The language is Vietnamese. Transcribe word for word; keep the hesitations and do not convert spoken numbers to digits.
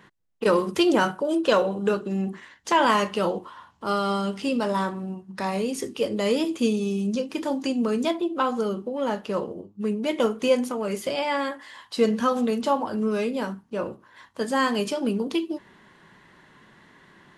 Kiểu thích nhở, cũng kiểu được, chắc là kiểu ờ, khi mà làm cái sự kiện đấy ấy, thì những cái thông tin mới nhất ý, bao giờ cũng là kiểu mình biết đầu tiên, xong rồi sẽ truyền thông đến cho mọi người ấy nhở. Kiểu thật ra ngày trước mình cũng thích